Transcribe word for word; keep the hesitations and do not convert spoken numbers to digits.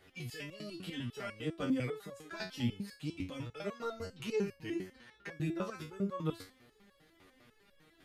I cenili kielczanie, pan Jarosław Kaczyński i pan Roman Giertych kandydować będą do